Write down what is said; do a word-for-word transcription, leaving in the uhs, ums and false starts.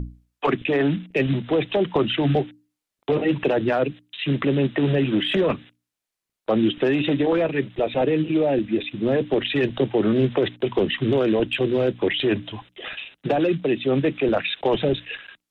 porque el, el impuesto al consumo puede entrañar simplemente una ilusión. Cuando usted dice yo voy a reemplazar el I V A del diecinueve por ciento por un impuesto al consumo del ocho o nueve por ciento, da la impresión de que las cosas